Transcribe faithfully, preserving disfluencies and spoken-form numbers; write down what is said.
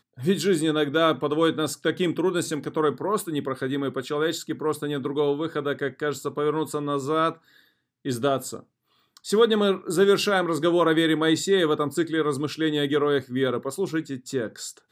Ведь жизнь иногда подводит нас к таким трудностям, которые просто непроходимы по-человечески, просто нет другого выхода, как кажется, повернуться назад и сдаться. Сегодня мы завершаем разговор о вере Моисея в этом цикле размышлений о героях веры. Послушайте текст.